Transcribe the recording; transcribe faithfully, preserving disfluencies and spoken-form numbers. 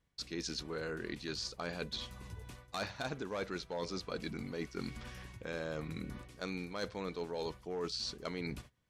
Cases where it just I had I had the right responses but I didn't make them, um, and my opponent overall, of course, I mean,